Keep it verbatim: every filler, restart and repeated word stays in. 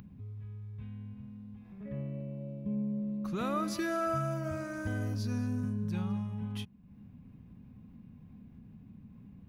Close your eyes and don't